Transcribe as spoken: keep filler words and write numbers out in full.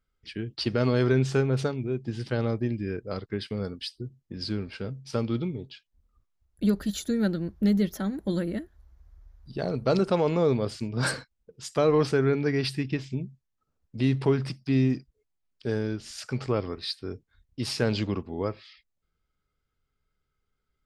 Ki ben o evreni sevmesem de dizi fena değil diye arkadaşım önermişti. İzliyorum şu an. Sen duydun mu hiç? Yok, hiç duymadım. Nedir tam olayı? Yani ben de tam anlamadım aslında. Star Wars evreninde geçtiği kesin. Bir politik bir e, sıkıntılar var işte. İsyancı grubu var.